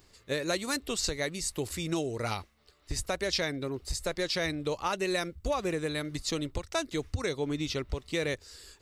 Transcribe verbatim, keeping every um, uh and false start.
Eh, la Juventus che hai visto finora ti sta piacendo, non ti sta piacendo? Ha delle, può avere delle ambizioni importanti, oppure, come dice il portiere